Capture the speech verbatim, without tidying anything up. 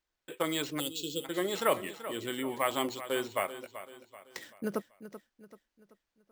to nie znaczy, że tego nie zrobię, jeżeli uważam, że to jest warte. No to, no to, no to, no to.